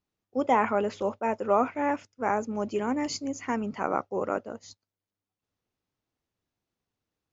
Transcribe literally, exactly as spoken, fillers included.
او در حال صحبت راه رفت و از مدیرانش نیز همین توقع را داشت.